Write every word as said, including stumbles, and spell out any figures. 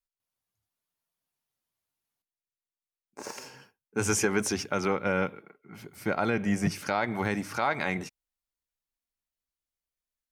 Das ist ja witzig. Also äh, für alle, die sich fragen, woher die Fragen eigentlich